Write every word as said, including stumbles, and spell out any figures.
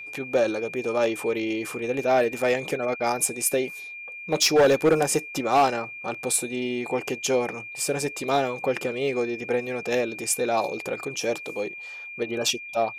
più bella, capito? Vai fuori, fuori dall'Italia, ti fai anche una vacanza, ti stai... Ma ci vuole pure una settimana al posto di qualche giorno. Ti stai una settimana con qualche amico, ti, ti prendi un hotel, ti stai là oltre al concerto, poi vedi la città.